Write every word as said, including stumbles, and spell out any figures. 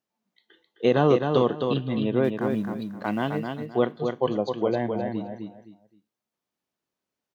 Era doctor, ingeniero de caminos, canales y puertos por la Escuela de Madrid.